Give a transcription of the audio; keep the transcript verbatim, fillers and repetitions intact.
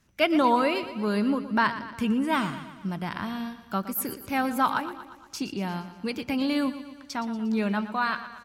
kết nối với một bạn thính giả mà đã có cái sự theo dõi chị uh, Nguyễn Thị Thanh Lưu trong nhiều năm qua.